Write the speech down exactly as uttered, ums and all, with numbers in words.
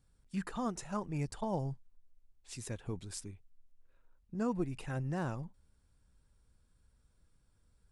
You can't help me at all, she said hopelessly. Nobody can now.